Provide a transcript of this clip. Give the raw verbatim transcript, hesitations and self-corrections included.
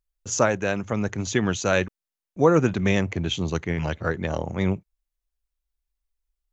side then, from the consumer side, what are the demand conditions looking like right now? I mean,